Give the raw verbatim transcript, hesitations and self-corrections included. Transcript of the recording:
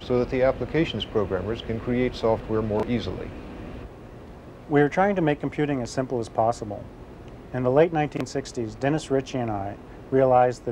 so that the applications programmers can create software more easily. We are trying to make computing as simple as possible. In the late nineteen sixties, Dennis Ritchie and I realized that